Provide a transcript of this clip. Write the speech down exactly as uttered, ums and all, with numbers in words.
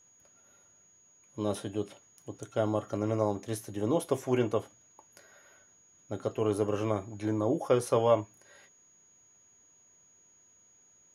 У нас идет вот такая марка номиналом триста девяносто фуринтов, на которой изображена длинноухая сова.